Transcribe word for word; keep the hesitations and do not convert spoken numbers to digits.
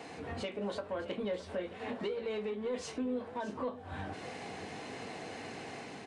Isipin mo sa fourteen years pa eh. Di eleven years yung ano ko.